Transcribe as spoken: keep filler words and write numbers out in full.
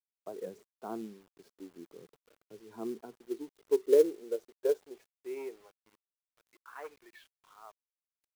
weil erst dann bist du wie Gott. Also sie haben also versucht zu verblenden, dass sie das nicht sehen, was sie, was sie eigentlich schon haben.